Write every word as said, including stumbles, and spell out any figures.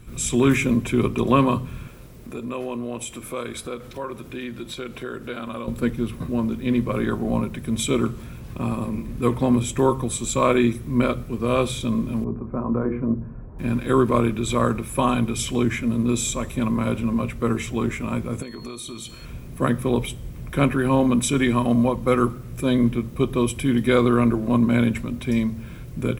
solution to a dilemma that no one wants to face. That part of the deed that said tear it down, I don't think is one that anybody ever wanted to consider. Um, the Oklahoma Historical Society met with us and, and with the foundation, and everybody desired to find a solution. And this, I can't imagine a much better solution. I, I think of this as Frank Phillips country home and city home. What better thing to put those two together under one management team that